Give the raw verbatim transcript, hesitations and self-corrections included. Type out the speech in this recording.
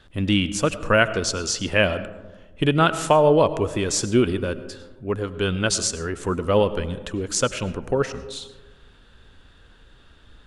Indeed, such practice as he had, he did not follow up with the assiduity that would have been necessary for developing it to exceptional proportions.